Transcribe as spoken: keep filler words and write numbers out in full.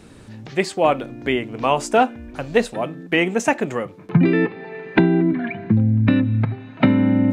This one being the master, and this one being the second room.